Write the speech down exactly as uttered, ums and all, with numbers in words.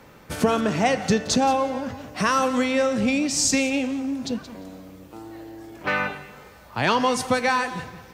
From head to toe, how real he seemed. I almost forgot